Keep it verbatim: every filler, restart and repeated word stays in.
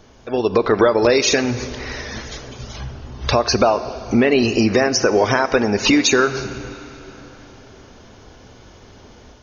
The book of Revelation talks about many events that will happen in the future.